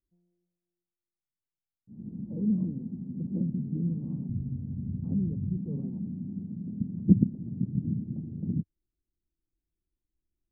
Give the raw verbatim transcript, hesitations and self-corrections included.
Oh no, the fence is being robbed. I need a pizza wrap.